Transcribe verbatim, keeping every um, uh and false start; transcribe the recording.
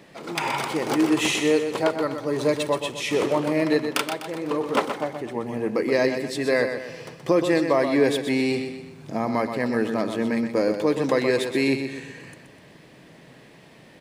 I can't do this shit. Capcom plays Xbox and shit one-handed. I can't even open up the package one-handed. But yeah, you can see there, plugged in by U S B. Uh, my camera is not zooming, but plugged in by U S B.